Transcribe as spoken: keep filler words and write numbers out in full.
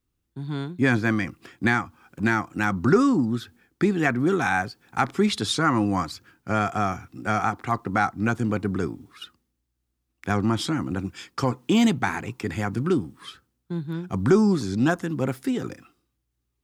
Mm-hmm. You understand me? Now, now, now, blues, people have to realize, I preached a sermon once. Uh, uh, uh, I talked about nothing but the blues. That was my sermon. Because anybody can have the blues. Mm-hmm. A blues is nothing but a feeling.